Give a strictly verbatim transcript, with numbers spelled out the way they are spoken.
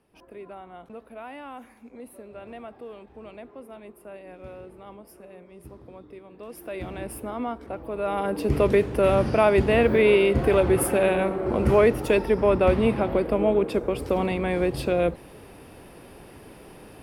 Tri dana do kraja. Mislim da nema tu puno nepoznanica jer znamo se mi s Lokomotivom dosta i ona je s nama. Tako da će to biti pravi derbi i htjele bi se odvojiti četiri boda od njih ako je to moguće pošto one imaju već